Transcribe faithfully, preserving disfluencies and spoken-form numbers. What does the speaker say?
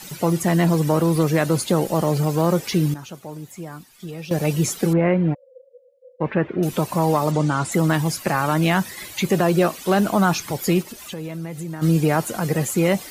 policajného zboru so žiadosťou o rozhovor, či naša polícia tiež registruje počet útokov alebo násilného správania, či teda ide len o náš pocit, že je medzi nami viac agresie,